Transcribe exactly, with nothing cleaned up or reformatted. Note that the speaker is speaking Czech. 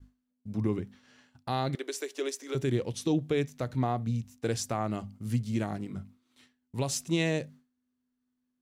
budovy. A kdybyste chtěli z této ideje odstoupit, tak má být trestána vydíráním. Vlastně